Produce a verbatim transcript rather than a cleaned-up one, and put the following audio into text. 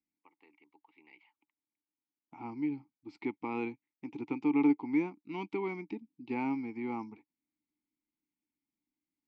parte del tiempo cocina ella. Ah, mira, pues qué padre. Entre tanto hablar de comida, no te voy a mentir, ya me dio hambre.